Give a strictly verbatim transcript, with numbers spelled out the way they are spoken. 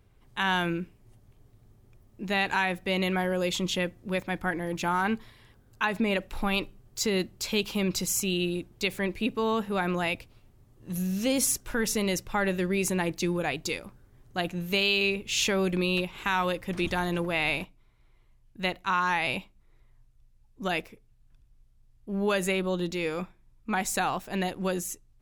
um, that I've been in my relationship with my partner, John, I've made a point to take him to see different people who I'm like, this person is part of the reason I do what I do. Like, they showed me how it could be done in a way that I, like, was able to do myself, and that was